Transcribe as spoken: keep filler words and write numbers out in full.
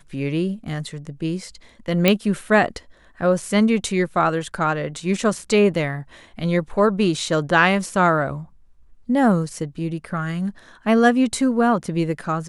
"Beauty," answered the beast, "then make you fret. I will send you to your father's cottage. You shall stay there, and your poor beast shall die of sorrow." "No," said Beauty, crying, "I love you too well to be the cause